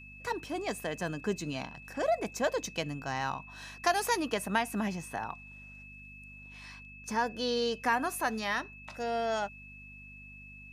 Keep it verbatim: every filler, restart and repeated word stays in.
한 편이었어요. 저는 그중에. 그런데 저도 죽겠는 거예요. 간호사님께서 말씀하셨어요. 저기 간호사님, 그